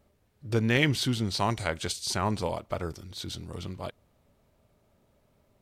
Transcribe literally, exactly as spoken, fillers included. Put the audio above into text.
The name Susan Sontag just sounds a lot better than Susan Rosenblatt.